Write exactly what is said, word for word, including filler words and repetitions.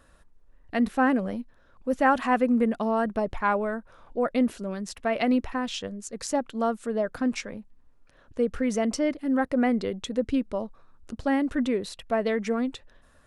And finally, without having been awed by power or influenced by any passions except love for their country, they presented and recommended to the people the plan produced by their joint